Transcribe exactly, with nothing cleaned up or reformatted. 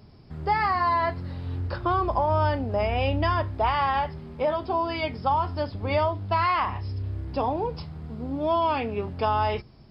That? Come on, May, not that. It'll totally exhaust us real fast. Don't warn you guys.